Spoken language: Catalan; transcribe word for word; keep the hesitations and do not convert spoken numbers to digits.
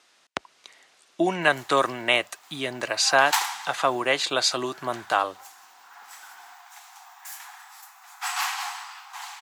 Un entorn net i endreçat afavoreix la salut mental.